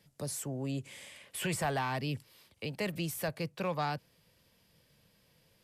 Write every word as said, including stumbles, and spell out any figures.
sui, sui salari. Intervista che trovate